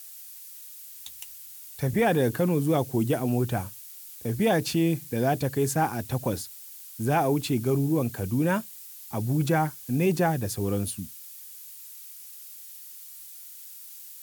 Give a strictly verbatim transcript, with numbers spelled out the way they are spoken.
Tafiya daga Kano zuwa Kogi a mota tafiya ce da za ta kai sa'a takwas. Za a wuce garuruwan Kaduna, Abuja, Neja da sauransu.